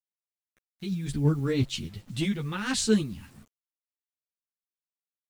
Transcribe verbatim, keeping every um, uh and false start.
He used the word wretched. Due to my sin.